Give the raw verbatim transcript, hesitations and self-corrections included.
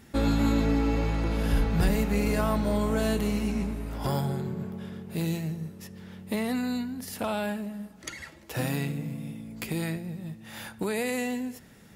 Maybe I'm already home is inside. Take it with